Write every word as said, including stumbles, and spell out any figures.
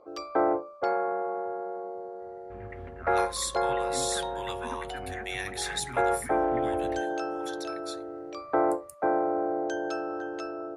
Los Olas Boulevard can be accessed by the Fort Lauderdale water taxi.